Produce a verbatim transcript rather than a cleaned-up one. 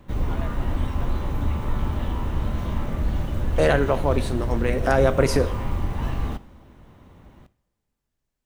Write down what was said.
Eran los Horizon, no, hombre. Ahí apareció.